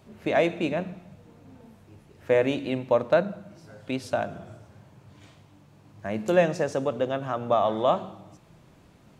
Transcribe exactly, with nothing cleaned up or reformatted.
V I P kan? Very important pisan. Nah, itulah yang saya sebut dengan hamba Allah